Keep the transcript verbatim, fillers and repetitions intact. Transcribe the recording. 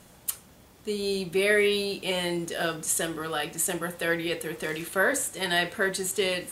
the very end of December, like December thirtieth or thirty-first, and I purchased it